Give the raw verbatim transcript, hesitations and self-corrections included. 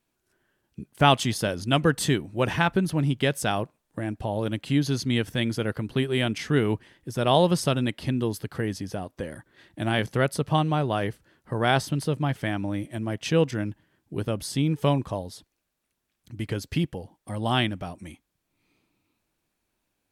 Fauci says, number two, what happens when he gets out, Rand Paul, and accuses me of things that are completely untrue is that all of a sudden it kindles the crazies out there. And I have threats upon my life, harassments of my family and my children with obscene phone calls because people are lying about me.